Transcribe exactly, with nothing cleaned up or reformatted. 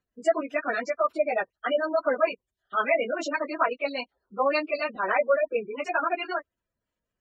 तिचे कुडींतल्या खणांचे कपचे केल्यात आनी रंग खळबळीत. हांवें रेनोव्हेशना खातीर फारीक केल्लें. गवळ्यान केल्यार झाडाय बोर्ड पेंटिंगाच्या कामा खातीर न्हय.